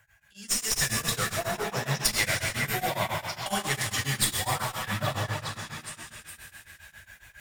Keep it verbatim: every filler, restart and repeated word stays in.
easiest and most affordable way to get a three four R. All you have to do is walk and